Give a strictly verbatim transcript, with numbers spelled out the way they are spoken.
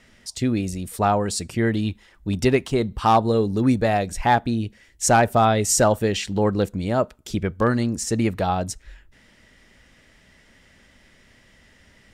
It's too easy. Flowers, Security, We Did It Kid, Pablo, Louis Bags, Happy, Sci-Fi, Selfish, Lord Lift Me Up, Keep It Burning, City of Gods.